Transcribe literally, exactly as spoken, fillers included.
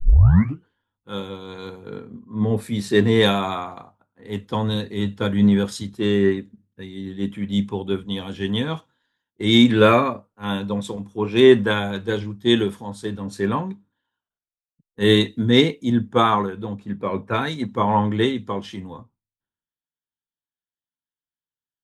Heu, mon fils aîné a est en est à l'université, il étudie pour devenir ingénieur et il a un dans son projet d'a d'ajouter le français dans ses langues et mais il parle donc il parle thaï, il parle anglais, il parle chinois.